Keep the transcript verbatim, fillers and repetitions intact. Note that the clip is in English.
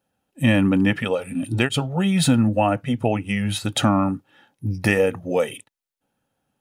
and manipulating it. There's a reason why people use the term dead weight.